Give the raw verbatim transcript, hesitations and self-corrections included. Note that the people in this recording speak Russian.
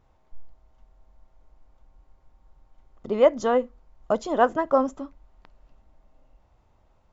привет джой очень рад знакомству